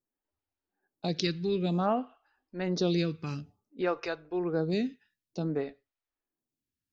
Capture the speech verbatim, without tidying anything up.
A qui et vulga mal, menja-li el pa, i al que et vulga bé, també.